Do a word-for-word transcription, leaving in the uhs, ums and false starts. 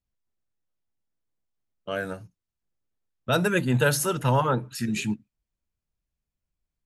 Aynen. Ben demek ki Interstellar'ı tamamen silmişim.